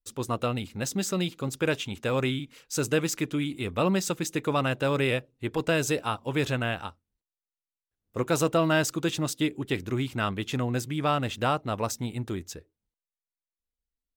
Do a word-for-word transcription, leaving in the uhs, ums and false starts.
rozpoznatelných nesmyslných konspiračních teorií se zde vyskytují i velmi sofistikované teorie, hypotézy a ověřené a prokazatelné skutečnosti. U těch druhých nám většinou nezbývá, než dát na vlastní intuici.